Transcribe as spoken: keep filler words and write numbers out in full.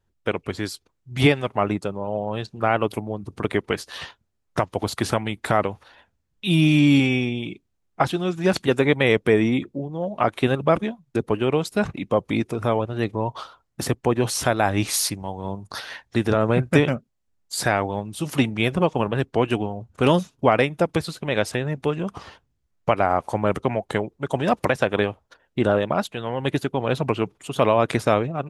pero pues es bien normalito, no es nada del otro mundo, porque pues tampoco es que sea muy caro. Y hace unos días, fíjate que me pedí uno aquí en el barrio de pollo roster y papito, esa bueno, llegó ese pollo saladísimo, weón. Literalmente, o sea, weón, un sufrimiento para comerme ese pollo, weón. Fueron cuarenta pesos que me gasté en el pollo para comer como que un- me comí una presa, creo. Y la demás, yo no me quise comer eso, pero eso, eso salado a qué sabe.